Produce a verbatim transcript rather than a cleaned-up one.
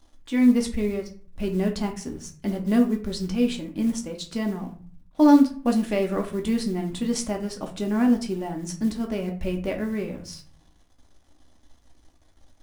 during this period paid no taxes and had no representation in the States General. Holland was in favor of reducing them to the status of generality lands until they had paid their arrears.